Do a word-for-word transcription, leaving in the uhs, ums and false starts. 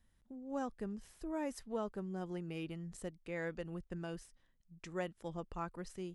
"Welcome, thrice welcome, lovely maiden," said Garabin with the most dreadful hypocrisy.